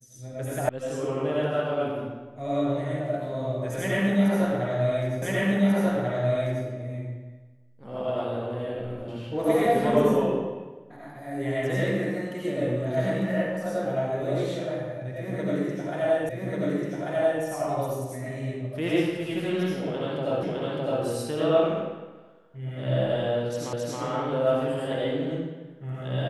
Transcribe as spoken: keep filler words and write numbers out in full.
بس بس والأغنية لا تقبل. اه الأغنية بتاعته اه، انت سمعت منه حسب الحلقات، سمعت منه حسب الحلقات فاهمني. اه لا الأغنية جامدة فشخ. هو في وفي أغاني برضه. يعني زي الترند كده، الأغاني بتاعت مثلا على الوش شبهها، لكن أنت لما جيت في حلقات، لكن أنت لما جيت في حلقات صعبة واستثنائية. في في فيلم اسمه انترستيلر. مم. آه تسمع تسمع عنه؟ ده فيلم خيال علمي. مم.